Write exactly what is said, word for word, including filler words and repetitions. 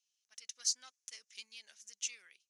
but it was not the opinion of the jury.